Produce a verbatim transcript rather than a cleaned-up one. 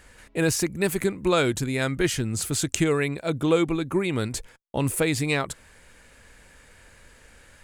in a significant blow to the ambitions for securing a global agreement on phasing out